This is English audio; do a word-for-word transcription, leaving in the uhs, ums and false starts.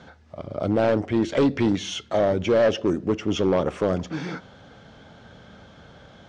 uh, a nine-piece, eight-piece uh, jazz group, which was a lot of fun. Mm-hmm.